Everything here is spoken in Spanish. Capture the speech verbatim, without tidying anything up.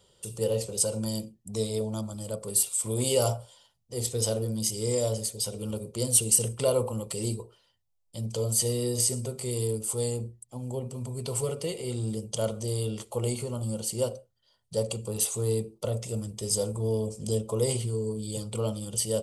supiera expresarme de una manera pues fluida, de expresar bien mis ideas, expresar bien lo que pienso y ser claro con lo que digo. Entonces siento que fue un golpe un poquito fuerte el entrar del colegio a la universidad, ya que pues fue prácticamente desde algo del colegio y entro a la universidad.